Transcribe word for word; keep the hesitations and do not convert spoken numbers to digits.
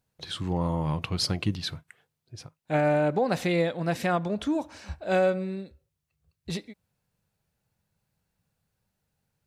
C'est souvent entre cinq et dix, ouais. C'est ça. Euh, bon, on a fait, on a fait un bon tour. Euh, j'ai...